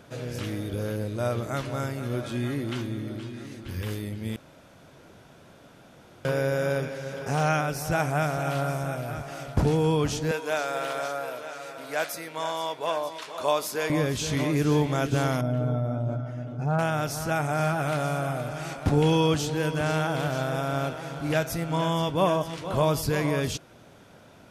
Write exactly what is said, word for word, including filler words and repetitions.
زیر لب من یجی هیمی از سحر پشت در یتیما با کاسه شیر اومدن از سحر پشت در یتیما با کاسه شیر